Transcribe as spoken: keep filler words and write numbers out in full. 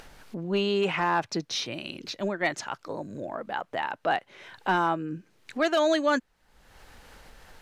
we have to change. And we're going to talk a little more about that. But um, we're the only ones